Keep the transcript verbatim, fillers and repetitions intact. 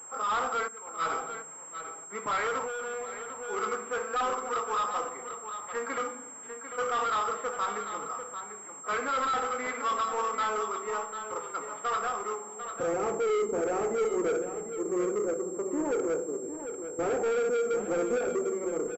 നാല് കഴിഞ്ഞ് വന്നാലും ഈ പഴയതുപോലെ ഒരുമിച്ച് എല്ലാവർക്കും കൂടെ കൂടാൻ സാധിക്കും. എങ്കിലും ഇതൊക്കെ അവരുടെ അദൃശ്യ സാന്നിധ്യം. കഴിഞ്ഞ തവണ അടിപൊളിയിൽ വന്നപ്പോൾ ഉണ്ടായ ഒരു വലിയ പ്രശ്നം പ്രശ്നമല്ല ഒരു പരാജയം കൂടെ